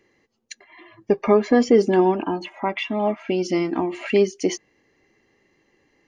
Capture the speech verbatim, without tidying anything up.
The process is known as fractional freezing or freeze distillation.